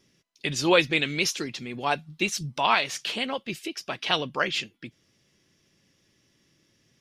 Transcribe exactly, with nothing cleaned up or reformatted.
It has always been a mystery to me why this bias cannot be fixed by calibration.